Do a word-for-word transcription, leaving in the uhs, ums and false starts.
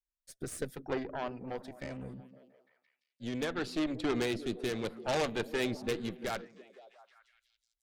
specifically on multifamily. You never seem to amaze me, Tim, with all of the things that you've got